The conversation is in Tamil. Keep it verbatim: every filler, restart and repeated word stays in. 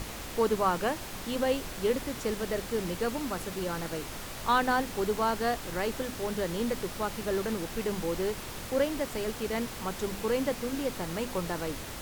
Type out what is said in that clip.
பொதுவாக இவை எடுத்துச் செல்வதற்கு மிகவும் வசதியானவை, ஆனால் பொதுவாக ரைபிள் போன்ற நீண்ட துப்பாக்கிகளுடன் ஒப்பிடும்போது குறைந்த செயல்திறன் மற்றும் குறைந்த துல்லியத்தன்மை கொண்டவை.